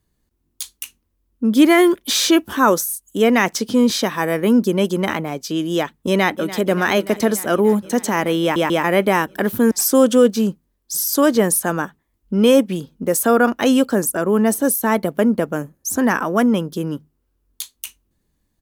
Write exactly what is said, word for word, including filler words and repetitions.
Gidan Ship House yana cikin shahararrun gine-gine a Najeriya, yana ɗauke da Ma'aikatar Tsaro ta Tarayya tare da ƙarfin sojoji, sojan sama, Navy da sauran ayyukan tsaro na sassa daban-daban suna a wannan gini.